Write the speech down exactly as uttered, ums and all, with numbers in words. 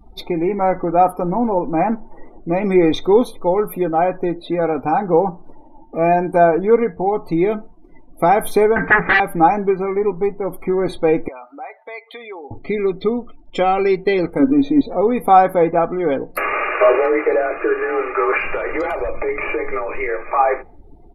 Kelima, good afternoon, old man. Name here is Gust, Golf United Sierra Tango. And uh, you report here, five seven two five nine with a little bit of Q S Baker. Mike, back to you. Kilo two, Charlie Delta. This is O E five A W L. Well, very good afternoon, Gust. Uh, you have a big signal here, five